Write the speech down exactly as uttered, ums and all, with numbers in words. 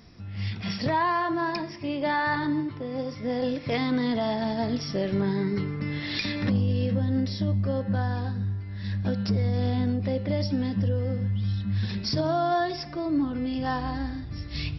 Las ramas gigantes del general Sherman. Vivo en su copa a ochenta y tres metros. Sois como hormigas